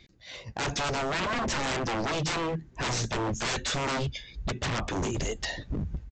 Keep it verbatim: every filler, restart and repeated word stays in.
After the Roman time the region has been virtually depopulated.